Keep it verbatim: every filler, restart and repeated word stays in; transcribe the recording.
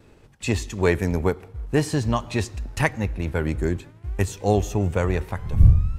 just waving the whip. This is not just technically very good, it's also very effective.